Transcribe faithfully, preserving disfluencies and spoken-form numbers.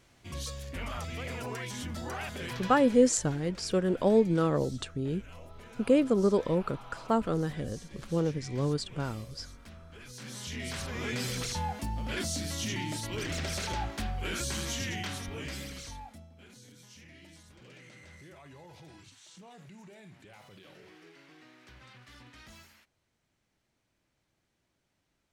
By his side stood an old gnarled tree, who gave the little oak a clout on the head with one of his lowest boughs. This is cheese, please. This is cheese, please. This is cheese, please. This is cheese, please. Here are your hosts, Snarf Dude and Daffodil.